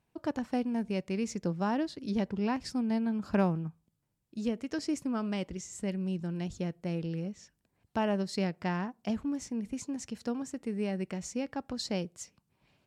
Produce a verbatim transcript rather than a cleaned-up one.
καταφέρει να διατηρήσει το βάρος για τουλάχιστον έναν χρόνο. Γιατί το σύστημα μέτρησης θερμίδων έχει ατέλειες? Παραδοσιακά έχουμε συνηθίσει να σκεφτόμαστε τη διαδικασία κάπως έτσι.